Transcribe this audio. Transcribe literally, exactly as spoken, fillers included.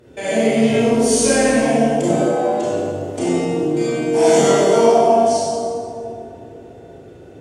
Angels sing, I heard